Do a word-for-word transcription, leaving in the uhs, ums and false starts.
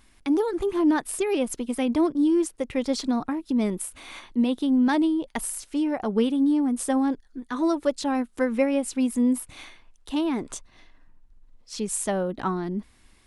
And don't think I'm not serious because I don't use the traditional arguments. Making money, a sphere awaiting you, and so on, all of which are, for various reasons, can't. She sewed on.